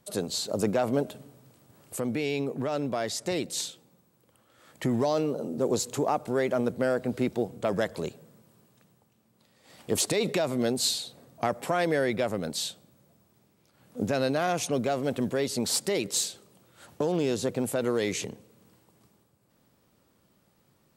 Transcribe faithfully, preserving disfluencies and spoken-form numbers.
of the government from being run by states to run that was to operate on the American people directly. If state governments are primary governments, then a national government embracing states only as a confederation.